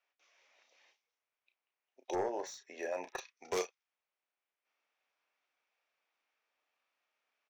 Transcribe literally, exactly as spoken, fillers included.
голос янг б